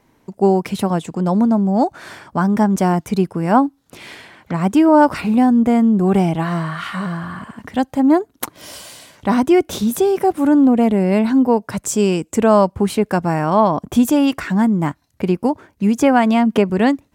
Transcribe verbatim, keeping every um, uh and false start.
고 계셔가지고 너무너무 왕감자 드리고요. 라디오와 관련된 노래라. 하, 그렇다면 라디오 디제이가 부른 노래를 한 곡 같이 들어보실까 봐요. 디제이 강한나 그리고 유재환이 함께 부른